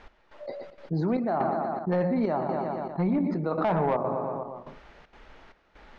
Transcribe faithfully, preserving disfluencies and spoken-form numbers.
Zwina, Dahbiya, heyyimt-d lqahwa.